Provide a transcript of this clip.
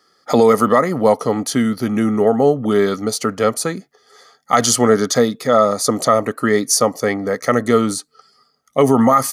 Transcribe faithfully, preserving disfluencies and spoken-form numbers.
Hello everybody, welcome to The New Normal with Mister Dempsey. I just wanted to take uh, some time to create something that kind of goes over my